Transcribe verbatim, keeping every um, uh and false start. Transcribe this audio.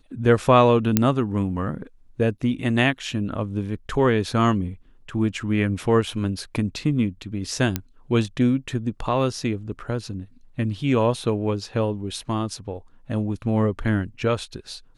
there followed another rumor that the inaction of the victorious army, to which reinforcements continued to be sent, was due to the policy of the president, and he also was held responsible, and with more apparent justice,